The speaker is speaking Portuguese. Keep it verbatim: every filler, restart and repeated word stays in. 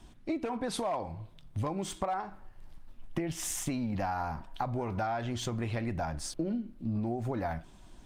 Então, pessoal, vamos para a terceira abordagem sobre realidades. Um novo olhar.